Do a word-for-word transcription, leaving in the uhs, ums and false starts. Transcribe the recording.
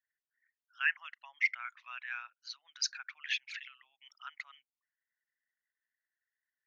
Reinhold Baumstark war der Sohn des katholischen Philologen Anton